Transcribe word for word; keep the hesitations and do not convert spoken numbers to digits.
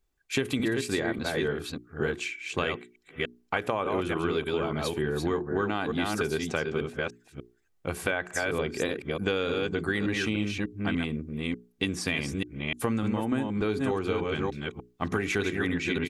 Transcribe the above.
Shifting gears to the atmosphere, Rich, like, I thought it was a really cool atmosphere. We're, we're not used to this type of effect. Like, the, the green machine, I mean, insane. From the moment those doors open, I'm pretty sure the green machine